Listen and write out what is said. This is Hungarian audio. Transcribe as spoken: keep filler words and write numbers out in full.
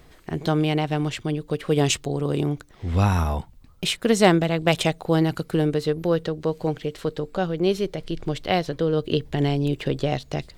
nem tudom mi a neve most mondjuk, hogy hogyan spóroljunk. Wow! És akkor az emberek becsekkolnak a különböző boltokból konkrét fotókkal, hogy nézzétek, itt most ez a dolog éppen ennyi, úgyhogy gyertek.